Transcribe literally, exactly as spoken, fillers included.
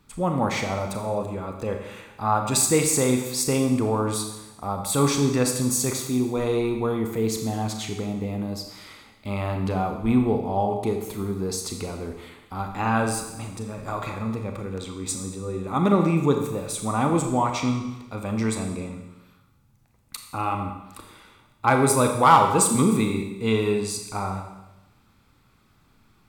one more shout out to all of you out there. Uh, just stay safe, stay indoors, uh, socially distance, six feet away, wear your face masks, your bandanas, and uh, we will all get through this together. Uh, as, man, did I, okay, I don't think I put it as a recently deleted. I'm going to leave with this. When I was watching Avengers Endgame, um, I was like, wow, this movie is, uh,